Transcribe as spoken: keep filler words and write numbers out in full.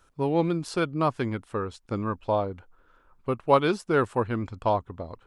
The woman said nothing at first, then replied, "But what is there for him to talk about?